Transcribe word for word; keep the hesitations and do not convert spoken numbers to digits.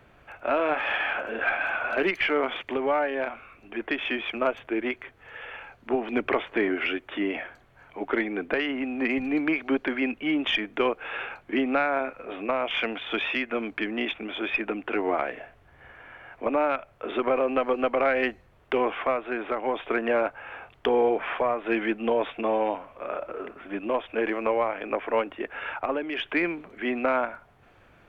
А, рік, що спливає, дві тисячі вісімнадцятий рік, був непростий в житті України. Та й не міг бути він інший, до війна з нашим сусідом, північним сусідом триває. Вона набирає то фази загострення, то фази відносно, відносної рівноваги на фронті. Але між тим війна